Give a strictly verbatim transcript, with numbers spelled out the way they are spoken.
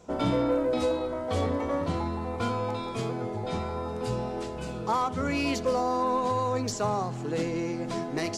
A breeze blowing softly makes